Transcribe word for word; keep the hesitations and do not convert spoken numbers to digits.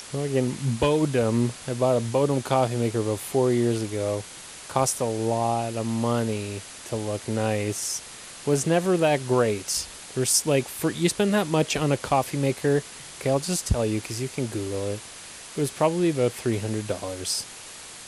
Well, again, Bodum. I bought a Bodum coffee maker about four years ago. Cost a lot of money to look nice. Was never that great. There's like, for you spend that much on a coffee maker. Okay, I'll just tell you because you can Google it. It was probably about three hundred dollars.